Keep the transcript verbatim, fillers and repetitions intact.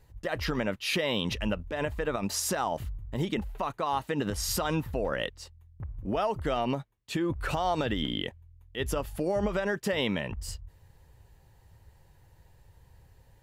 detriment of change and the benefit of himself, and he can fuck off into the sun for it. Welcome to comedy. It's a form of entertainment.